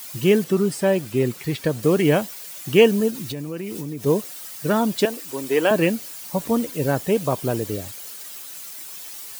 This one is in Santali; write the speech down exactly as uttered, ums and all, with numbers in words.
ᱜᱮᱞᱛᱩᱨᱩᱭᱥᱟᱭ ᱜᱮᱞ ᱠᱷᱨᱤᱥᱴᱟᱵᱫᱚ ᱨᱮᱭᱟᱜ ᱜᱮᱞᱢᱤᱫ ᱡᱟᱱᱩᱣᱟᱨᱤ ᱩᱱᱤ ᱫᱚ ᱨᱟᱢᱪᱟᱸᱫᱽ ᱵᱩᱸᱫᱮᱞᱟ ᱨᱮᱱ ᱦᱚᱯᱚᱱ ᱮᱨᱟᱛᱮ ᱵᱟᱯᱞᱟ ᱞᱮᱫᱮᱭᱟ ᱾